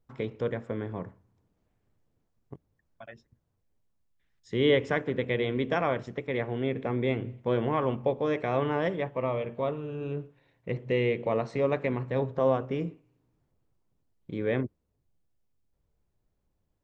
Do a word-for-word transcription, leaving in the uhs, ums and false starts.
¿Qué historia fue mejor? Parece. Sí, exacto, y te quería invitar a ver si te querías unir también. Podemos hablar un poco de cada una de ellas para ver cuál, este, cuál ha sido la que más te ha gustado a ti y vemos.